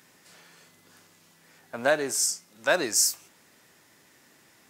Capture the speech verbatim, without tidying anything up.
And that is, that is